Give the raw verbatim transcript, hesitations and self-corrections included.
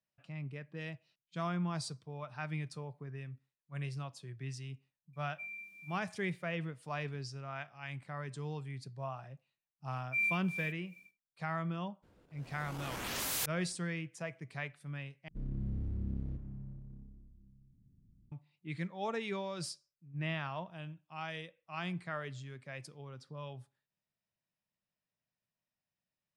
can get there, show him my support, having a talk with him when he's not too busy. But my three favorite flavors that I, I encourage all of you to buy are Funfetti, caramel, and caramel. Those three take the cake for me. You can order yours now, and I I encourage you, okay, to order twelve